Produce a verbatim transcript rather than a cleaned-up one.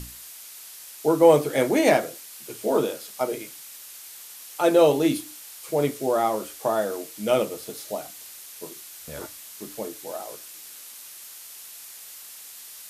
We're going through, and we haven't before this. I mean, I know at least twenty-four hours prior, none of us had slept for, yeah. for, for twenty-four hours.